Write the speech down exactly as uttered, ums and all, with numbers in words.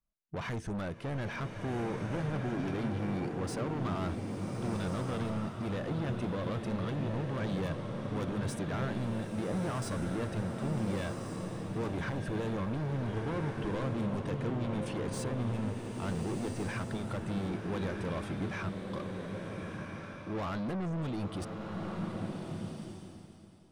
وحيثما كان الحق ذهبوا إليه وساروا معه دون نظر إلى أي اعتبارات غير موضوعية ودون استدعاء لأي عصبيات طولية، وبحيث لا يعنيهم غبار التراب المتكون في أجسامهم عن رؤية الحقيقة والاعتراف بالحق. وعلمهم الانكسار